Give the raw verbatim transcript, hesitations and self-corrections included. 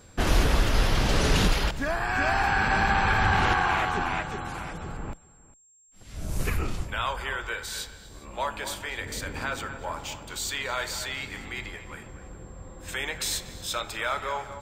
Now hear this. Marcus Phoenix and Hazard Watch to C I C immediately. Phoenix, Santiago,